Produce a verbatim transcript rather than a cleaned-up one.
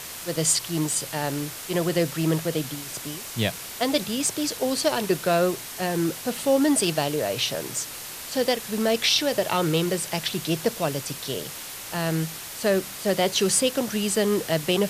with the schemes, um, you know, with the agreement with the D S Ps. Yeah. And the D S Ps also undergo um, performance evaluations so that we make sure that our members actually get the quality care. Um, so, so that's your second reason, uh, benefit.